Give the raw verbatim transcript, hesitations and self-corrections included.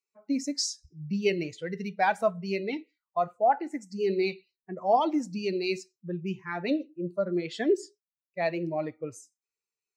forty-six D N As, twenty-three pairs of D N A or forty-six D N A, and all these D N As will be having informations carrying molecules.